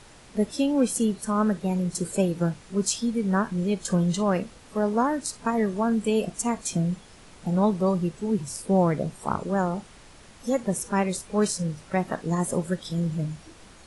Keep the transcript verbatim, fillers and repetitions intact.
The king received Tom again into favor, which he did not live to enjoy, for a large spider one day attacked him, and although he drew his sword and fought well, yet the spider's poisonous breath at last overcame him.